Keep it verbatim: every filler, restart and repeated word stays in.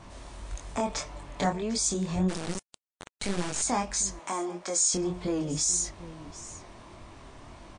Add W C Hendrix to my sax and the city playlist.